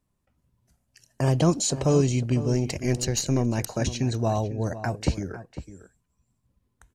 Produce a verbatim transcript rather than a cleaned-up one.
And I don't suppose you'd be willing to answer some of my questions while we're out here.